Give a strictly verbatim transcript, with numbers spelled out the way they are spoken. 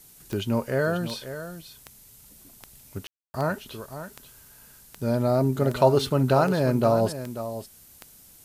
If there's no errors, there's no errors which aren't, which there aren't, then I'm going to call this one done, and I'll, and I'll